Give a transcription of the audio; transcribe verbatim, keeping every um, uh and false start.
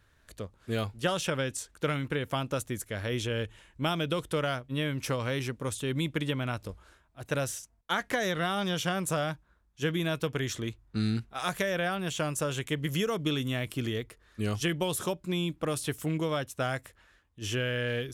Jo. Ďalšia vec, ktorá mi príde fantastická, hej, že máme doktora, neviem čo, hej, že proste my prídeme na to. A teraz, aká je reálna šanca, že by na to prišli? Mm. A aká je reálna šanca, že keby vyrobili nejaký liek, jo. že by bol schopný proste fungovať tak, že